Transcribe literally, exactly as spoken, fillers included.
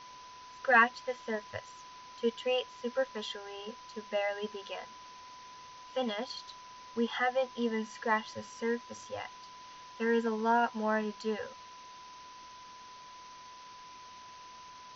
Scratch the surface. To treat superficially, to barely begin. Finished? We haven't even scratched the surface yet. There is a lot more to do.